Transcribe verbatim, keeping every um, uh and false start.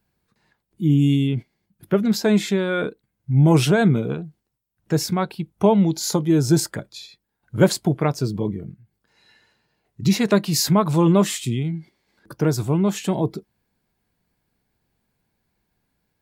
I w pewnym sensie możemy te smaki pomóc sobie zyskać we współpracy z Bogiem. Dzisiaj taki smak wolności, która jest wolnością od